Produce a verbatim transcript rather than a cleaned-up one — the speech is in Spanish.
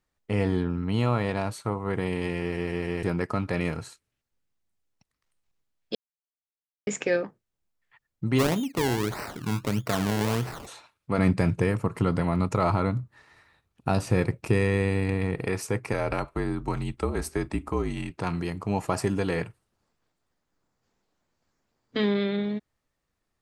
El mío era sobre gestión de contenidos. Es que Bien, pues intentamos, bueno, intenté porque los demás no trabajaron, hacer que este quedara pues bonito, estético y también como fácil de leer.